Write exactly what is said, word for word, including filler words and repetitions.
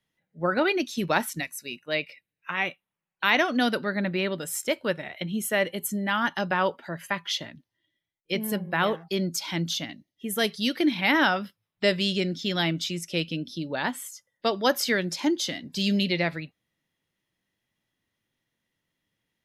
we're going to Key West next week. Like, I, I don't know that we're going to be able to stick with it. And he said, it's not about perfection. It's mm, about yeah. intention. He's like, you can have the vegan key lime cheesecake in Key West, but what's your intention? Do you need it every